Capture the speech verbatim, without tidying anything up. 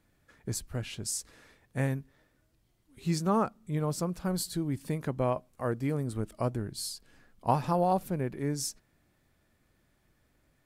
is precious. And he's not, you know, sometimes too we think about our dealings with others, how often it is